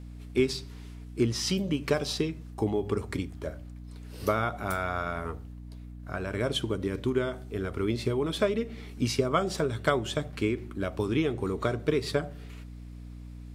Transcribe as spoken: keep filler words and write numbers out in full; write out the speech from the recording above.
es el sindicarse como proscripta. Va a alargar su candidatura en la provincia de Buenos Aires y se avanzan las causas que la podrían colocar presa